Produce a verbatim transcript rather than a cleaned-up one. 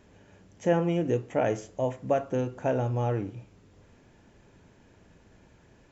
tell me the price of Butter Calamari